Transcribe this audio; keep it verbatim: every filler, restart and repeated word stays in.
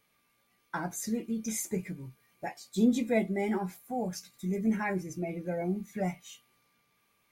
Absolutely despicable that gingerbread men are forced to live in houses made of their own flesh.